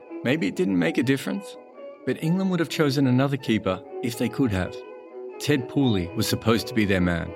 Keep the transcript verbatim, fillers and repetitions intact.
Maybe it didn't make a difference, but England would have chosen another keeper if they could have. Ted Pooley was supposed to be their man.